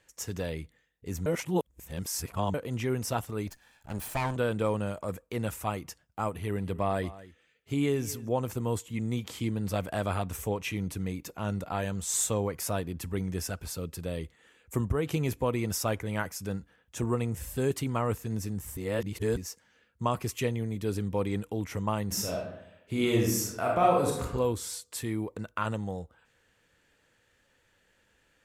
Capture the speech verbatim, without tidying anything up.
today is Miroslav Simsikar, endurance athlete and founder and owner of Inner Fight out here in Dubai. He is one of the most unique humans I've ever had the fortune to meet, and I am so excited to bring this episode today. From breaking his body in a cycling accident to running thirty marathons in thirty years, Marcus genuinely does embody an ultra mindset. He is about as close to an animal